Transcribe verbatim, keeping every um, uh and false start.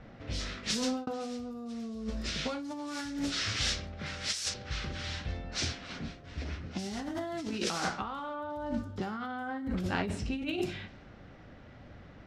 Whoa. One more. And we are all done with ice skating.